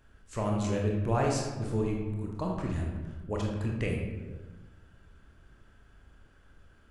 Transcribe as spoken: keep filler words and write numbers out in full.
Franz read it twice before he could comprehend what it contained.